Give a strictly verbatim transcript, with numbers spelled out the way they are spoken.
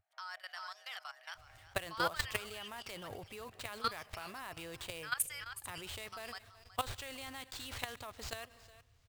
આરર મંગળવાર, પરંતુ ઓસ્ટ્રેલિયામાં તેનો ઉપયોગ ચાલુ રાખવામાં આવ્યો છે. આ વિષય પર ઓસ્ટ્રેલિયાના ચીફ હેલ્થ ઓફિસર